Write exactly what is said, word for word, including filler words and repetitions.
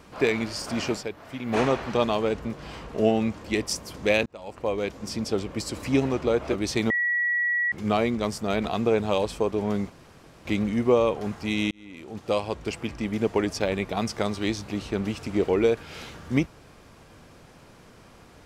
Die schon seit vielen Monaten daran arbeiten und jetzt während der Aufbauarbeiten sind es also bis zu vierhundert Leute. Wir sehen uns neuen, ganz neuen anderen Herausforderungen gegenüber und, die, und da, hat, da spielt die Wiener Polizei eine ganz, ganz wesentliche und wichtige Rolle mit.